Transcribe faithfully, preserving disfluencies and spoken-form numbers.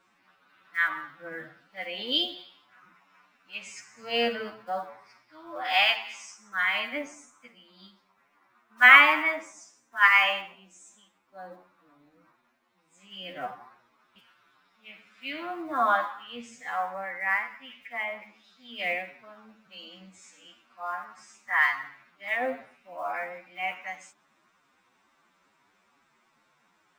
Number three is square root of two x minus three minus five is equal to zero. If you notice, our radical here contains a constant. Therefore, let us